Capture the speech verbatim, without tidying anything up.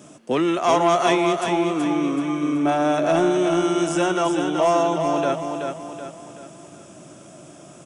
قل أرأيتم ما أنزل الله لكم